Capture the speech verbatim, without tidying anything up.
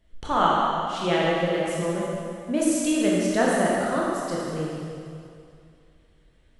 Pa," she added the next moment, "Miss Stevens does that constantly."